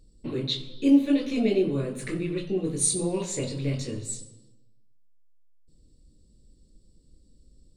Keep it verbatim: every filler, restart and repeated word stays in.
language, infinitely many words can be written with a small set of letters.